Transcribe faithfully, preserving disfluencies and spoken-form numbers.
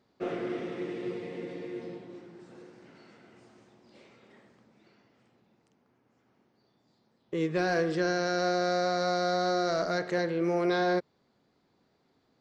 إذا جاءك المنافقون